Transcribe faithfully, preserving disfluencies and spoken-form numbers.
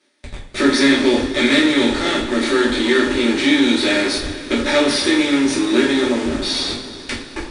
For example, Immanuel Kant referred to European Jews as the Palestinians living among us.